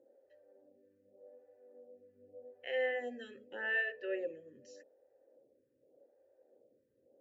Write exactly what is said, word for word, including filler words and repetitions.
En dan uit door je mond.